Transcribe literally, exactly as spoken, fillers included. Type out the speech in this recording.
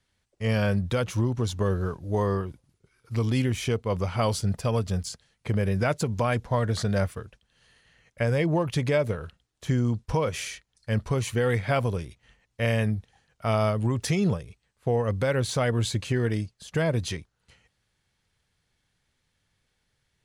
and Dutch Ruppersberger were the leadership of the House Intelligence Committee. That's a bipartisan effort. And they worked together to push and push very heavily and uh, routinely for a better cybersecurity strategy.